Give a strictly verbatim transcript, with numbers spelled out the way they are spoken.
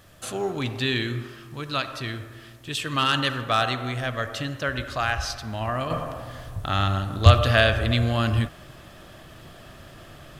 Before we do, we'd like to just remind everybody we have our ten thirty class tomorrow. Uh, love to have anyone who